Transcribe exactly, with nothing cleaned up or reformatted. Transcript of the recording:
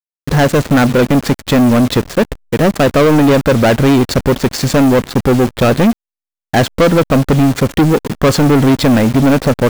It has a Snapdragon six gen one chipset. It has five thousand milliamp hour battery. It supports sixty-seven watt Superbook charging. As per the company, fifty percent will reach in ninety minutes and